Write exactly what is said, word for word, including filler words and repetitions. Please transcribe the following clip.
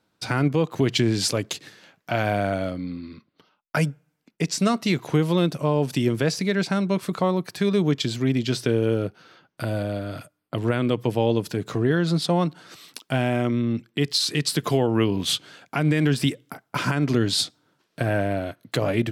handbook, which is like, um, I. It's not the equivalent of the Investigator's Handbook for Call of Cthulhu, which is really just a uh, a roundup of all of the careers and so on. Um, it's it's the core rules, and then there's the Handler's uh, Guide,